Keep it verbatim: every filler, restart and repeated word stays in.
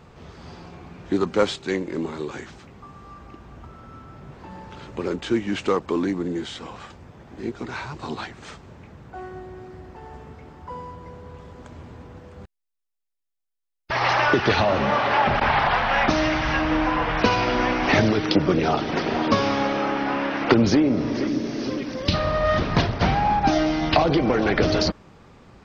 You're the best thing in my life. But until you start believing in yourself, you ain't gonna have a life. इत्तेहाद हिम्मत की बुनियाद, तंजीम आगे बढ़ने का जज्बा।